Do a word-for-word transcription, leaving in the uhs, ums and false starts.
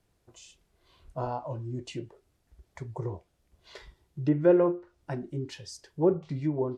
uh, on YouTube to grow. Develop an interest. What do you want